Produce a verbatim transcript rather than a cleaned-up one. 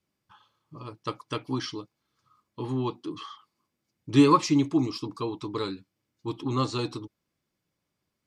Так, так вышло. Вот. Да я вообще не помню, чтобы кого-то брали. Вот у нас за этот